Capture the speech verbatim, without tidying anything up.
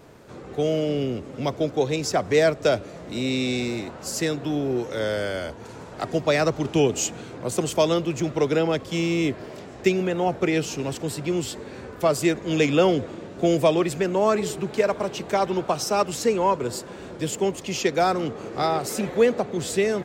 com uma concorrência aberta e sendo é, acompanhada por todos. Nós estamos falando de um programa que tem um menor preço. Nós conseguimos fazer um leilão com valores menores do que era praticado no passado, sem obras. Descontos que chegaram a cinquenta por cento.